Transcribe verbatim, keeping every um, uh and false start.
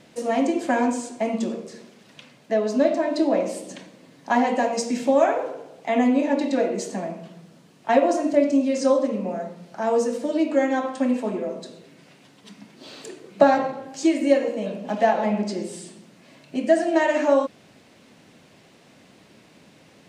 Land in France and do it. There was no time to waste. I had done this before, and I knew how to do it this time. I wasn't thirteen years old anymore. I was a fully grown-up twenty-four-year-old. But here's the other thing about languages. It doesn't matter how